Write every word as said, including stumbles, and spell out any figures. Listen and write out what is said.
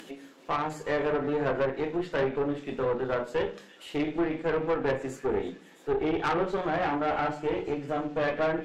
পাঁচ এগারো দুই হাজার একুশ তারিখ অনুষ্ঠিত হতে যাচ্ছে সেই পরীক্ষার উপর বেসিস করেই। তো এই আলোচনায় আমরা আজকে এক্সাম প্যাটার্ন